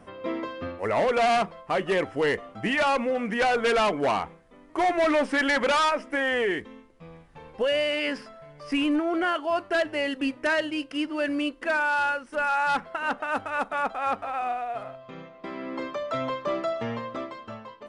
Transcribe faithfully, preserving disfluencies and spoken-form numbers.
Hola, hola. Ayer fue Día Mundial del Agua. ¿Cómo lo celebraste? Pues sin una gota del vital líquido en mi casa.